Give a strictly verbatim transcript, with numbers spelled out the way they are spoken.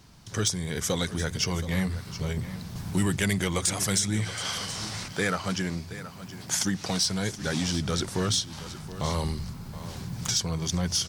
Personally, it felt like we had control of the game. Like, we were getting good looks offensively. They had one hundred three points tonight. That usually does it for us. Um, just one of those nights.